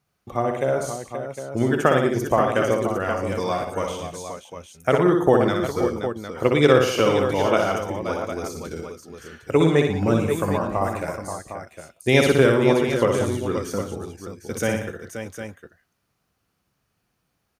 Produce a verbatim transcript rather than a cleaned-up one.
Podcast. podcast. When we were trying to get this podcast off the ground, we had a lot of questions. How do we record an episode? How do we get our show into all the apps people like to listen to? How do we make money from our podcast? The answer to every one of these questions is really simple. It's Anchor. It's Anchor.